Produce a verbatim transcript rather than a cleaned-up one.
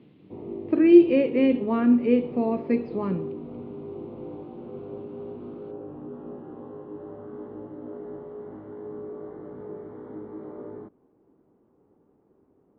three eight eight one eight four six one.